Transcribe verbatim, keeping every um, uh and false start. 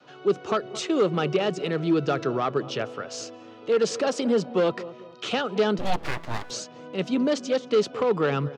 with part two of my dad's interview with Doctor Robert Jeffress. They're discussing his book, Countdown to Apocalypse. And if you missed yesterday's program,